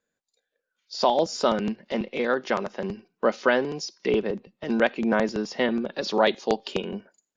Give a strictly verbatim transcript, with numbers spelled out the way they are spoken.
Saul's son and heir Jonathan befriends David and recognizes him as rightful king.